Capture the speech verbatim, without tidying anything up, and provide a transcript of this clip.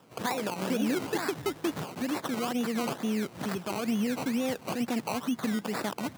Weil Benutzer, würdest du sagen, sowas wie die beiden Hilfe hier sind dann auch ein politischer Akt?